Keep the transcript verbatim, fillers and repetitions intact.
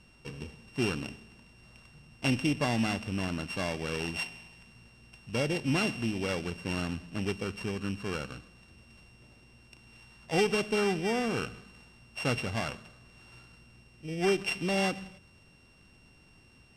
Spearman. And keep all mouth commandments always, that it might be well with them and with their children forever. Oh, that there were such a heart, which not